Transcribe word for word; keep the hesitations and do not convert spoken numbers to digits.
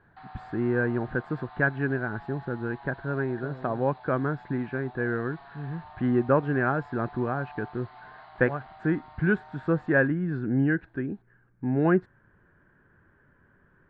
Euh, ils ont fait ça sur quatre générations, ça a duré quatre-vingts ans, mmh. savoir comment les gens étaient heureux. Mmh. Puis d'ordre général, c'est l'entourage que t'as. Fait que, ouais. tu sais, plus tu socialises, mieux que t'es, moins tu...